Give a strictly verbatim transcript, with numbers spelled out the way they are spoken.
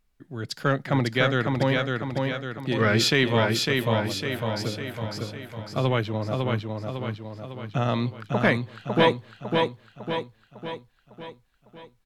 where it's current coming together, coming together, coming together, right? Shave off, shave off, shave off, shave off. Otherwise, you won't. Otherwise, you won't. Otherwise, you won't. Otherwise, um. Okay. Well. Well. Well. Well.